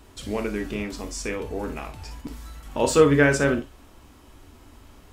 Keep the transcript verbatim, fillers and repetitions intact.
one of their games on sale or not. Also, if you guys haven't